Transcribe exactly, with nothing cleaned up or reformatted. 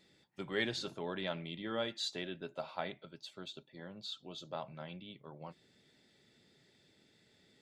The greatest authority on meteorites stated that the height of its first appearance was about ninety or one.